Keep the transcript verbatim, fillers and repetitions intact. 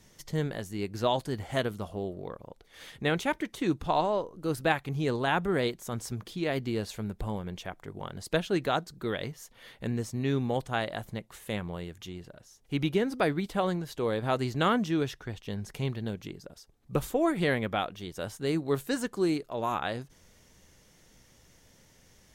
him as the exalted head of the whole world. Now in chapter two, Paul goes back and he elaborates on some key ideas from the poem in chapter one, especially God's grace and this new multi-ethnic family of Jesus. He begins by retelling the story of how these non-Jewish Christians came to know Jesus. Before hearing about Jesus, they were physically alive,